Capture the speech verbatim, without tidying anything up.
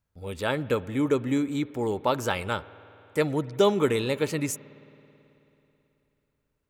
म्हज्यान W W E पळोवपाक जायना. तें मुद्दम घडयल्लें कशें दिसता.